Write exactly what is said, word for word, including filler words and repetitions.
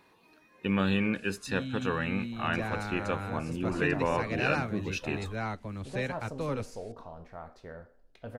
Immerhin ist Herr Poettering ein Vertreter von New Labour, wie ein Buch besteht.